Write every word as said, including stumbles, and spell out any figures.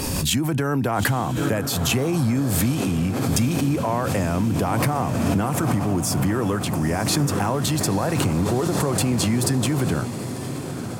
Juvederm dot com. That's J U V E D E R M dot com. Not for people with severe allergic reactions, allergies to lidocaine, or the proteins used in Juvederm.